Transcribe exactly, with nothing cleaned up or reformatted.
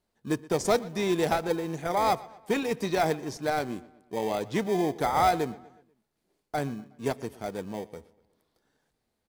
للتصدي لهذا الانحراف في الاتجاه الإسلامي، وواجبه كعالم أن يقف هذا الموقف.